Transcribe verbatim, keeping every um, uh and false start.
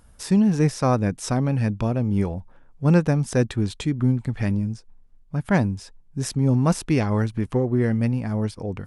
As soon as they saw that Simon had bought a mule, one of them said to his two boon companions, "My friends, this mule must be ours before we are many hours older."